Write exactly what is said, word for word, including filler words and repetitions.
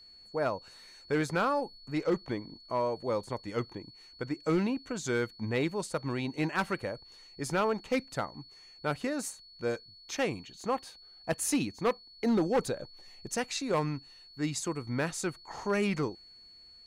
Well, there is now the opening of, well, it's not the opening, but the only preserved naval submarine in Africa is now in Cape Town. Now, here's the change. It's not at sea. It's not in the water. It's actually on the sort of massive cradle